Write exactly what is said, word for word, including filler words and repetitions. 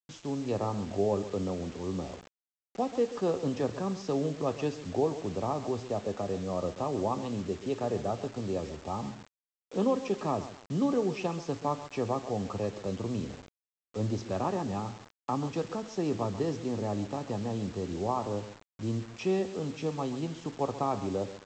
unde eram gol înăuntrul meu. Poate că încercam să umplu acest gol cu dragostea pe care mi-o arătau oamenii de fiecare dată când îi ajutam. În orice caz, nu reușeam să fac ceva concret pentru mine. În disperarea mea, am încercat să evadez din realitatea mea interioară, din ce în ce mai insuportabilă,